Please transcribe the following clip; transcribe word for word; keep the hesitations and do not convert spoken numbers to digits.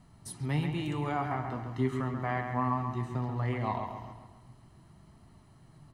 Maybe you will have a different background, different layout.